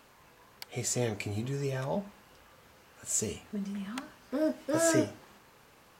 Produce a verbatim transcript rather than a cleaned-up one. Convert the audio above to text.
Hey, Sam, can you do the owl? Let's see. Want to do the owl? Let's see.